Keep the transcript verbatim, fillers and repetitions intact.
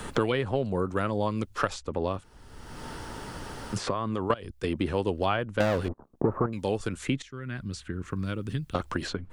Their way homeward ran along the crest of a bluff. And saw on the right they beheld a wide valley, differing both in feature and atmosphere from that of the Hintock precinct.